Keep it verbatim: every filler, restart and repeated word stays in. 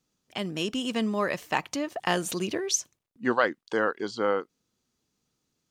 and maybe even more effective as leaders? You're right. There is a